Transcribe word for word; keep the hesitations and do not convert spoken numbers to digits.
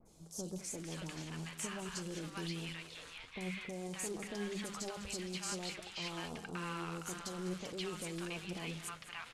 co do sebe dávat, co vaří rodině. Tak jsem o tom začala přemýšlet a, a začala mě to i zajímat v rámci